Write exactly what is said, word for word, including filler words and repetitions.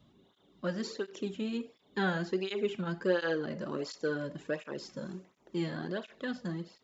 Was it Tsukiji? Ah, Tsukiji fish market, like the oyster, the fresh oyster. Yeah, that's that's nice.